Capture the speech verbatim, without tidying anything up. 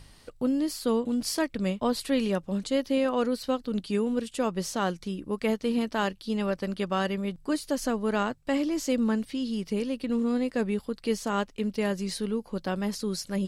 उन्नीस सौ उनसठ में ऑस्ट्रेलिया पहुंचे थे और उस वक्त उनकी उम्र चौबीस साल थी। वो कहते हैं तारकीन वतन के बारे में कुछ तसव्वुरात पहले से मनफी ही थे, लेकिन उन्होंने कभी खुद के साथ इम्तियाजी सुलूक होता महसूस नहीं